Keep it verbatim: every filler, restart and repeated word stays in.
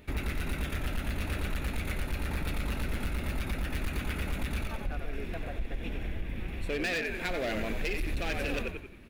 So we made a Tupperware in one piece. We tried to